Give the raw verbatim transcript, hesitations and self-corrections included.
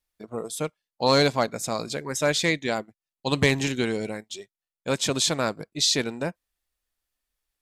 profesör. Ona öyle fayda sağlayacak. Mesela şey diyor abi. Onu bencil görüyor öğrenciyi. Ya da çalışan abi iş yerinde